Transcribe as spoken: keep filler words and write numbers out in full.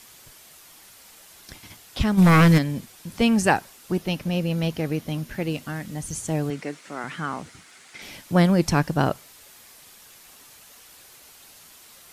Chem one and things that we think maybe make everything pretty aren't necessarily good for our health. When we talk about